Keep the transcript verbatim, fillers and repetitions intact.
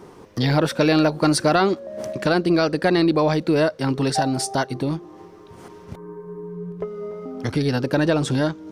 Yang harus kalian lakukan sekarang, kalian tinggal tekan yang di bawah itu ya, yang tulisan start itu. Oke, kita tekan aja langsung ya.